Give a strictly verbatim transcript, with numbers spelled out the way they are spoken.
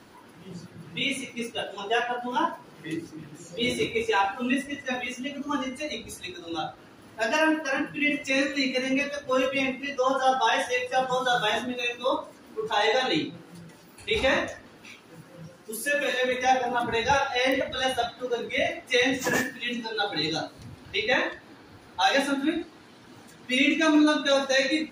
बीस इक्कीस का तो क्या कर दूंगा बीस इक्कीस, यहाँ उन्नीस की जगह बीस लिख दूंगा, नीचे इक्कीस लिख दूंगा। अगर हम करंट पीरियड चेंज नहीं करेंगे तो कोई भी एंट्री दो हजार बाईस एक चार दो हजार बाईस में करें तो उठाएगा नहीं, ठीक है। उससे पहले में क्या करना पड़ेगा, एंड प्लस अप टू करके चेंज करंट पीरियड करना पड़ेगा, ठीक है। आगे समझिए, पीरियड का मतलब क्या होता है कि